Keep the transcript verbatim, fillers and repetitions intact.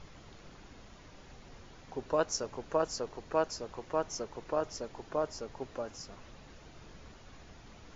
Купаться, купаться, купаться, купаться, купаться, купаться, купаться.